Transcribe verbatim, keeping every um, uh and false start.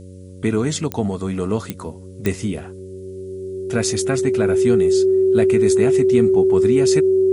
Pero es lo cómodo y lo lógico, decía. Tras estas declaraciones, la que desde hace tiempo podría ser